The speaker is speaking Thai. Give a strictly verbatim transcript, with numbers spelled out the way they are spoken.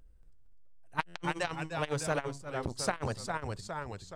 อาดัมอะลัยฮิสสลามถูกสร้างมาสร้างมาสร้างมา